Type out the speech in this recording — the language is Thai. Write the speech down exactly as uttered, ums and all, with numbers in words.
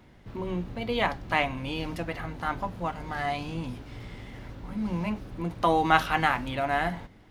มึงไม่ได้อยากแต่งนี่มึงจะไปทำตามครอบครัวทำไมโอ้ยมึงแม่งมึงโตมาขนาดนี้แล้วนะ